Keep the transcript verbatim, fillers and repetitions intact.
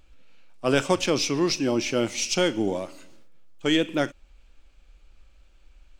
Ale chociaż różnią się w szczegółach, to jednak